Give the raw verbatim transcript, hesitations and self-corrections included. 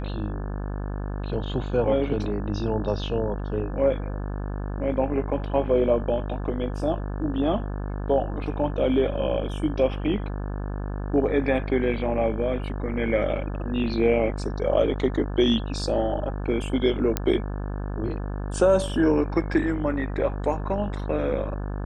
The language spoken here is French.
qui, qui ont souffert Ouais, je après tra- les, les inondations, après. ouais, ouais, donc je compte travailler là-bas en tant que médecin. Ou bien, bon, je compte aller au sud d'Afrique pour aider un peu les gens là-bas. Tu connais la, la Niger, et cetera. Il y a quelques pays qui sont un peu sous-développés. Oui, Ça, sur le côté humanitaire. Par contre, euh,